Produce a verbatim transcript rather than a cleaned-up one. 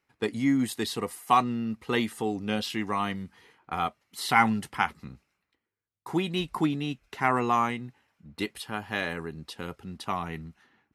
that use this sort of fun, playful nursery rhyme uh, sound pattern. Queenie, Queenie, Caroline dipped her hair in turpentine,